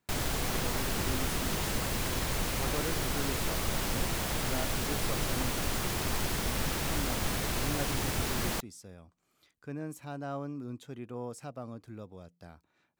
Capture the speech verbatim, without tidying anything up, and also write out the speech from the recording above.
과거를 되돌릴 수 없다고 그가 잊을 수 없다는 한마디로 되돌릴 수 있어요. 그는 사나운 문초리로 사방을 둘러보았다.